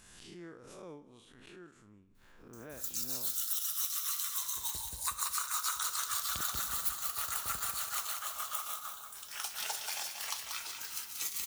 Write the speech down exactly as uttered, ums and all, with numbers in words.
Here, oh, here's me. That, no.